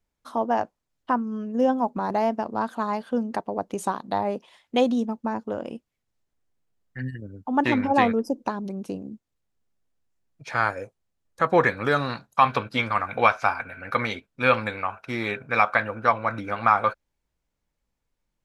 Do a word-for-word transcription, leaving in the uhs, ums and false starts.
เขาแบบทำเรื่องออกมาได้แบบว่าคล้ายคลึงกับประวัติศาสตร์ได้ได้ดีมากๆเลยอืมเพราะมันจริงทำให้เราจริงรู้สึกตามจริงใช่ถ้าพูดถึงเรื่องความสมจริงของหนังประวัติศาสตร์เนี่ยมันก็มีอีกเรื่องหนึ่งเนาะที่ได้รับการยกย่องว่าดีมากๆก็